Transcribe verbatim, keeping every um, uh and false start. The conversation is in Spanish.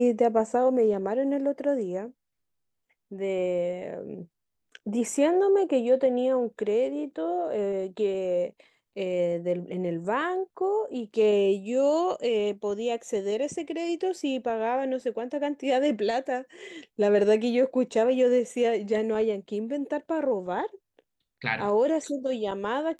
¿Y te ha pasado? Me llamaron el otro día de diciéndome que yo tenía un crédito eh, que eh, del- en el banco y que yo eh, podía acceder a ese crédito si pagaba no sé cuánta cantidad de plata. La verdad que yo escuchaba y yo decía, ya no hayan que inventar para robar. Claro. Ahora haciendo llamadas